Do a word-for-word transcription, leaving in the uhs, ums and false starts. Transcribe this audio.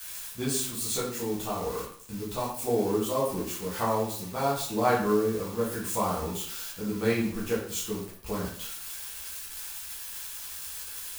This was the central tower, in the top floors of which were housed the vast library of record files and the main projectoscope plant.